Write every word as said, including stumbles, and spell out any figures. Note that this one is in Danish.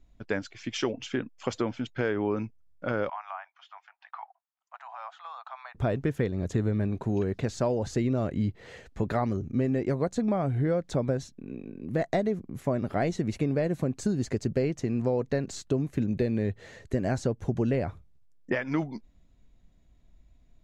danske fiktionsfilm fra stumfilmsperioden øh, online på stumfilm punktum d k. Og du har også lovet at komme med et par anbefalinger til, hvad man kunne kaste sig over senere i programmet. Men øh, jeg kunne godt tænke mig at høre, Thomas, hvad er det for en rejse, vi skal ind? Hvad er det for en tid, vi skal tilbage til, hvor dansk stumfilm den, øh, den er så populær? Ja, nu...